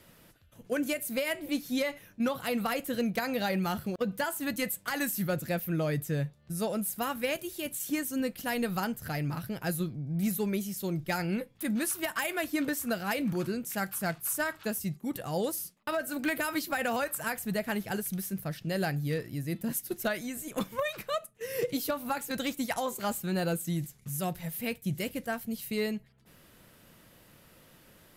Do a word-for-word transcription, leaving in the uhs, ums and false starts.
Und jetzt werden wir hier noch einen weiteren Gang reinmachen. Und das wird jetzt alles übertreffen, Leute. So, und zwar werde ich jetzt hier so eine kleine Wand reinmachen. Also, wie so mäßig so ein Gang. Dafür müssen wir einmal hier ein bisschen reinbuddeln. Zack, zack, zack. Das sieht gut aus. Aber zum Glück habe ich meine Holzaxt. Mit der kann ich alles ein bisschen verschnellern hier. Ihr seht das total easy. Oh mein Gott. Ich hoffe, Max wird richtig ausrasten, wenn er das sieht. So, perfekt. Die Decke darf nicht fehlen.